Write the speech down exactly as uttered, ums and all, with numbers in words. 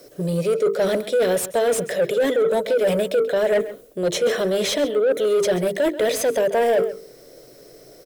मेरी दुकान के आसपास घटिया लोगों के रहने के कारण मुझे हमेशा लूट लिए जाने का डर सताता है।